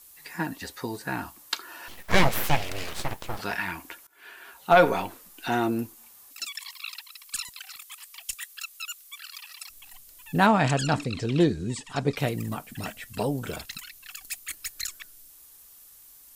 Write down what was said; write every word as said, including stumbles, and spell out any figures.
You can, it just pulls out. Oh, funny, it pulls that out. Oh well. Um, now I had nothing to lose, I became much, much bolder.